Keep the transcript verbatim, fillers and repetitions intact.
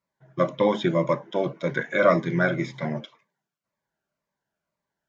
Laktoosivabad tooted eraldi märgistanud.